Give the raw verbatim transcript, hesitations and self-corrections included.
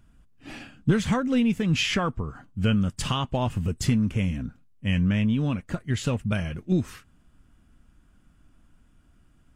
There's hardly anything sharper than the top off of a tin can. And, man, you want to cut yourself bad. Oof.